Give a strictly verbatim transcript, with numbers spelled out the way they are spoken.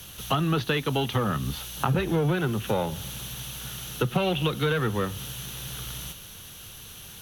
unmistakable terms. I think we'll win in the fall. The polls look good everywhere.